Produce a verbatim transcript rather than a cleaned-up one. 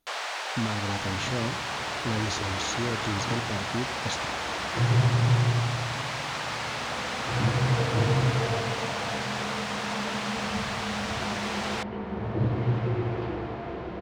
Malgrat això, la dissensió dins del partit és